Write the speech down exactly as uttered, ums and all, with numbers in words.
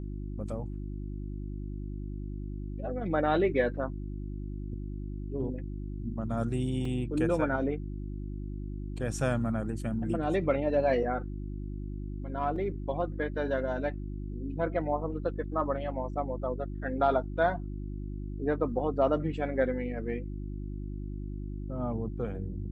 बताओ। यार मैं मनाली गया था तो घूमने। मनाली कुल्लू कैसा है? मनाली। कैसा है मनाली यार फैमिली के मनाली साथ? बढ़िया जगह है यार। मनाली बहुत बेहतर जगह है। लाइक इधर के मौसम से तो कितना बढ़िया मौसम होता है, उधर ठंडा लगता है। इधर तो बहुत ज्यादा भीषण गर्मी है अभी। हाँ वो तो है ही।